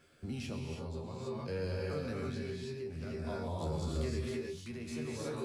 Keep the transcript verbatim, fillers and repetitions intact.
İnşallah o zaman e, önlememizi yeniden almamız gerekir. Bireysel olarak